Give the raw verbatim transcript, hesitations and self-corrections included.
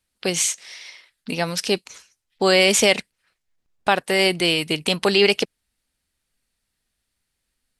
pues digamos que puede ser parte de- de- del tiempo libre que